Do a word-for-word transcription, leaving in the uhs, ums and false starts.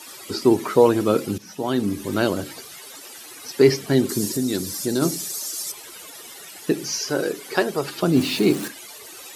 was still crawling about in slime when I left. Space-time continuum, you know? It's uh, kind of a funny shape.